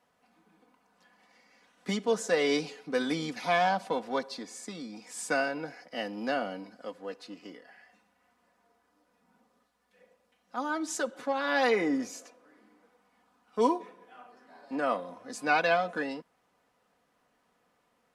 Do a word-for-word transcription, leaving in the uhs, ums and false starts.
People say, believe half of what you see, son, and none of what you hear. Oh, I'm surprised. Who? No, it's not Al Green.